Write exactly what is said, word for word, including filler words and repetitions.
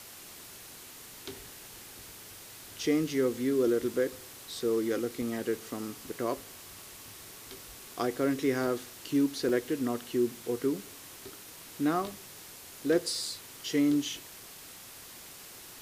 change your view a little bit so you're looking at it from the top. I currently have cube selected, not cube O two. Now let's change